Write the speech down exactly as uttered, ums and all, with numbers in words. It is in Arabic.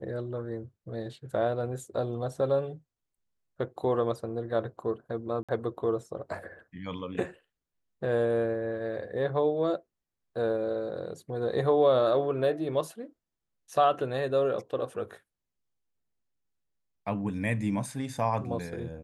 يلا بينا، ماشي. تعالى نسأل مثلا في الكورة، مثلا نرجع للكورة. بحب أنا بحب الكورة الصراحة. يلا بينا. آه، ايه هو آه، اسمه إيه ده ايه هو أول نادي مصري صعد لنهائي دوري أبطال أفريقيا؟ أول نادي مصري صعد ل... مصري.